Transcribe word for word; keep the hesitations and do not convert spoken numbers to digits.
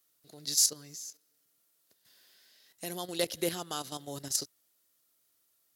condições. Era uma mulher que derramava amor na sociedade.